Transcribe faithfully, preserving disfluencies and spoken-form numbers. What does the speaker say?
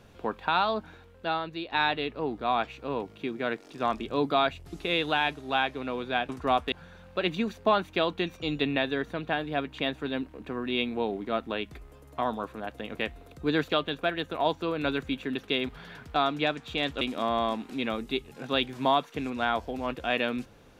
Portal. Um, they added, oh gosh, oh, okay, we got a zombie, oh gosh, okay, lag, lag, don't know what that, drop it. But if you spawn skeletons in the nether, sometimes you have a chance for them to redeem, whoa, we got, like, armor from that thing, okay. Wither skeletons, better, this is also another feature in this game. Um, you have a chance of, um, you know, like, mobs can now hold on to items.